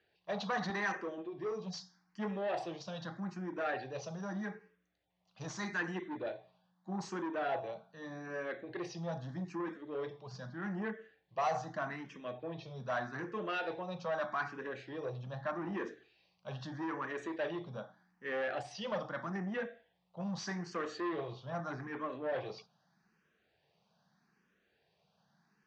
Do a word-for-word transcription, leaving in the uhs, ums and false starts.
A gente vai direto ao due diligence, que mostra justamente a continuidade dessa melhoria. Receita líquida consolidada é, com crescimento de vinte e oito vírgula oito por cento year-on-year, basicamente uma continuidade da retomada. Quando a gente olha a parte da Riachuelo, a rede de mercadorias, a gente vê uma receita líquida é, acima do pré-pandemia, com same-store sales, vendas em mesmas lojas,